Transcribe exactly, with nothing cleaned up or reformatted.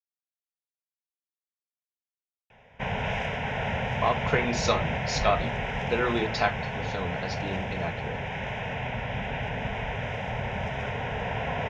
Bob Crane's son, Scotty, bitterly attacked the film as being inaccurate.